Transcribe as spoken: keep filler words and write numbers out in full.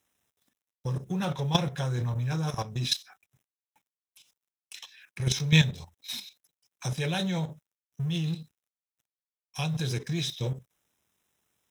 por una comarca denominada Gambista. Resumiendo, hacia el año mil antes de Cristo,